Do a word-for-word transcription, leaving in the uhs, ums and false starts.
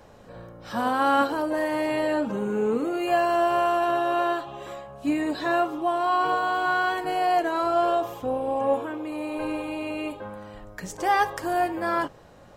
Hallelujah, you have won it all for me, 'cause death could not